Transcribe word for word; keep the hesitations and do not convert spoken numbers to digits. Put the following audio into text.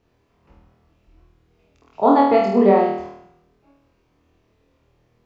он опять гуляет